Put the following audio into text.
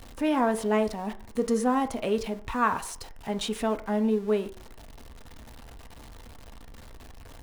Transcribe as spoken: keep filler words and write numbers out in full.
Three hours later, the desire to eat had passed, and she felt only weak.